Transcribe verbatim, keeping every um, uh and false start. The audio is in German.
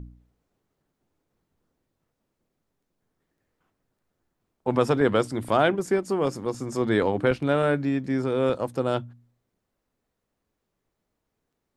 Und was hat dir am besten gefallen bis jetzt so? Was, was sind so die europäischen Länder, die, die so, äh, auf deiner...